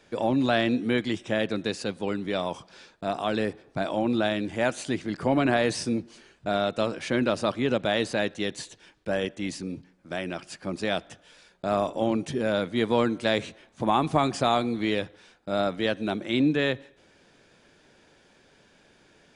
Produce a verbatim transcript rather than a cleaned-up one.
Online-Möglichkeit und deshalb wollen wir auch äh, alle bei Online herzlich willkommen heißen. Äh, da, schön, dass auch ihr dabei seid jetzt bei diesem Weihnachtskonzert. Äh, und äh, wir wollen gleich vom Anfang sagen, wir äh, werden am Ende